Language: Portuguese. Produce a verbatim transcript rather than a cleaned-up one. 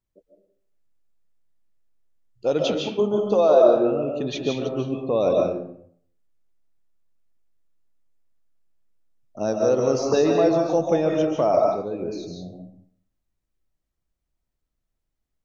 Era tipo um dormitório, né? Aquele esquema de dormitório. Aí era você e mais um companheiro de quarto, era isso, né?